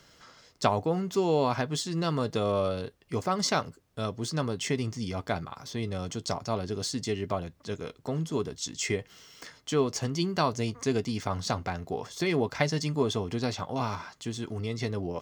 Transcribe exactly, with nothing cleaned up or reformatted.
找工作还不是那么的有方向，呃，不是那么确定自己要干嘛，所以呢，就找到了这个世界日报的这个工作的职缺，就曾经到这这个地方上班过。所以我开车经过的时候，我就在想，哇，就是五年前的我